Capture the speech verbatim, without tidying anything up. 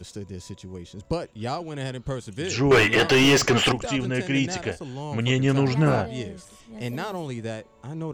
Джой, это и есть конструктивная критика. Мне не нужна.